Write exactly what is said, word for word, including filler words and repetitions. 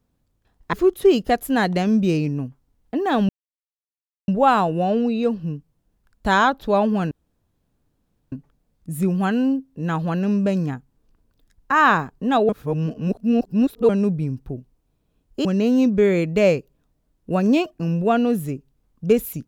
Afotu yi katena dam bia no. Na mbo a won yehu taa toa hon zi hon na hon banya a na wo musto no bimpo. Won anyi bere de wonye mbo no zi besi